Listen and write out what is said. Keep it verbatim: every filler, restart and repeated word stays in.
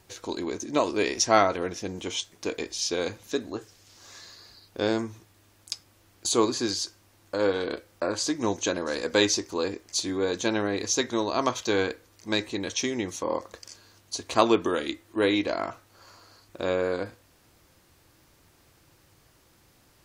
difficulty with. It's not that it's hard or anything, just that it's uh, fiddly. Um, so this is uh, a signal generator, basically, to uh, generate a signal. I'm after making a tuning fork to calibrate radar. Uh,